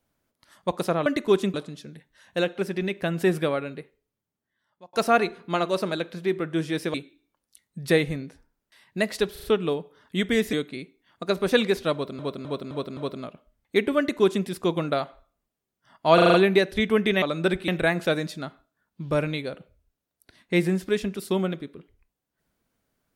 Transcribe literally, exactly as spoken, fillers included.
ఒక్కసారి అలాంటి కోచింగ్ ఆలోచించండి. ఎలక్ట్రిసిటీని కన్సైజ్గా వాడండి. ఒక్కసారి మన కోసం ఎలక్ట్రిసిటీ ప్రొడ్యూస్ చేసే జై హింద్. నెక్స్ట్ ఎపిసోడ్లో యూపీఎస్సీకి ఒక స్పెషల్ గెస్ట్ రాబోతున్న పోతున్న పోతున్న పోతున్న పోతున్నారు. ఎటువంటి కోచింగ్ తీసుకోకుండా all India three twenty nine వాళ్ళందరికీ ర్యాంక్ సాధించిన Bharani garu. He is inspiration to so many people.